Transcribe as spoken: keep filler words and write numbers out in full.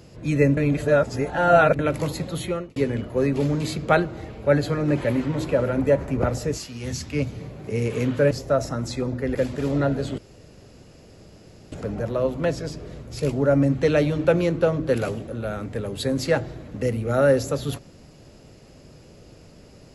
y dentro de a dar la Constitución y en el Código Municipal cuáles son los mecanismos que habrán de activarse si es que eh, entra esta sanción que le da el tribunal de suspenderla dos meses. Seguramente el ayuntamiento, ante la, la, ante la ausencia derivada de esta suspensión,